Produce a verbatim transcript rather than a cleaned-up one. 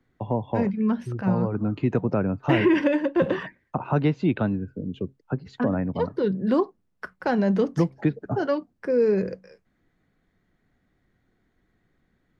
はは。ありますか？ 奪われるの聞いたことあります。はい。は、激しい感じですよね。ちょっと。激しくあ、はないのかな。ちょっとロックかな。どっちかロック、あ、というとロック